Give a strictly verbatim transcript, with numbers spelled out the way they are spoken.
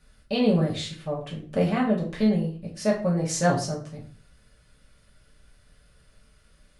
Anyway, she faltered, they haven't a penny, except when they sell something.